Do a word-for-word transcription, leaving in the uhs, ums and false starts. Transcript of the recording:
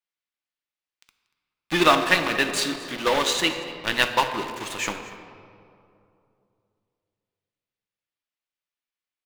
De, der var omkring mig i den tid, fik lov at se, hvordan jeg boblede af frustration.